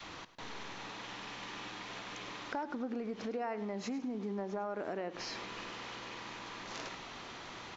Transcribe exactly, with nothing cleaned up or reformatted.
как выглядит в реальной жизни динозавр рекс